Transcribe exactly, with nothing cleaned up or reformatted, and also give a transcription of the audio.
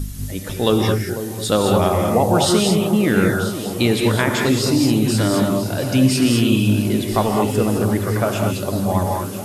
a closure. So uh, what we're seeing here is we're actually seeing some, uh, D C is probably feeling the repercussions of Marvel.